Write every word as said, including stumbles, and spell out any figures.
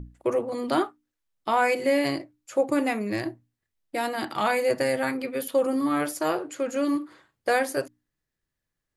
grubunda aile çok önemli. Yani ailede herhangi bir sorun varsa çocuğun derse